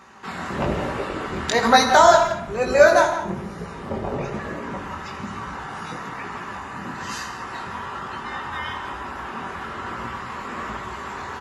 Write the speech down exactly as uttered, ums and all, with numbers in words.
Ê mày tới lươn lươn á